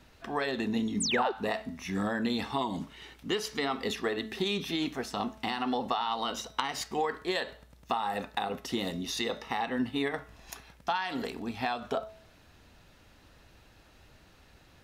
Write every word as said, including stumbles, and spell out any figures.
spread, and then you've got that journey home. This film is rated P G for some animal violence. I scored it five out of ten. You see a pattern here? Finally, we have the